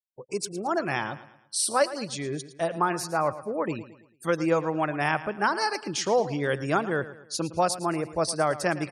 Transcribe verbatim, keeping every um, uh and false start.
It's one and a half, slightly juiced at minus a dollar forty for the over one and a half, but not out of control here. The under, some plus money at plus a dollar ten.